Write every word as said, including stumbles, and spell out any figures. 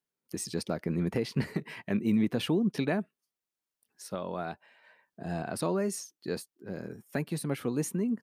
this is just like an invitation, an invitation til det. So uh, uh, as always, just uh, thank you so much for listening